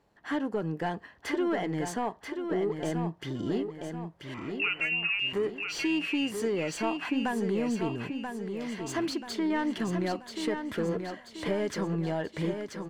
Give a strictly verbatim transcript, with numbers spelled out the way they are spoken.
하루 건강 트루엔에서 오엠비, 드 시휘즈에서 한방 미용 비누, 삼십칠 년 경력 셰프 배정열 베이커